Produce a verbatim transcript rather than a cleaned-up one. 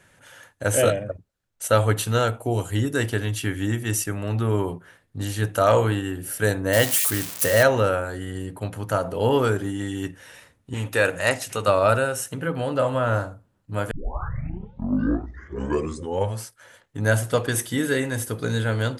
Essa, É, essa rotina corrida que a gente vive, esse mundo digital e frenético, e tela, e computador, e, e internet toda hora, sempre é bom dar uma, uma lugares novos. E nessa tua pesquisa aí, nesse teu planejamento,